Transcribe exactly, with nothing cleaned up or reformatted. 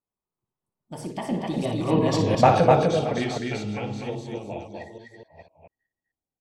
La ciutat antiga. Vaques, vaques, París, París,